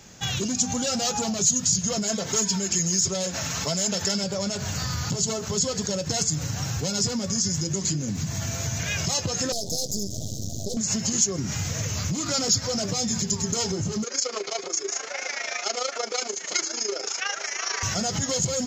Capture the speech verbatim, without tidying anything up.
Tulichukulia na watu wa masuti sijua wanaenda benchmarking Israel, wanaenda Canada, wana paswa paswa tu karatasi, wanasema this is the document. Hapa kila wakati constitution. Mtu anashikwa na bangi kitu kidogo for medicinal purposes. Anawekwa ndani fifty years. Anapigwa fine